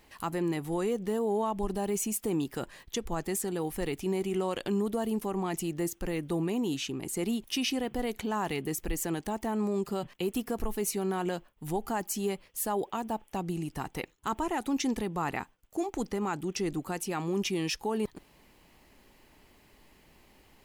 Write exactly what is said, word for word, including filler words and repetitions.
Avem nevoie de o abordare sistemică, ce poate să le ofere tinerilor nu doar informații despre domenii și meserii, ci și repere clare despre sănătatea în muncă, etică profesională, vocație sau adaptabilitate. Apare atunci întrebarea: cum putem aduce educația muncii în școli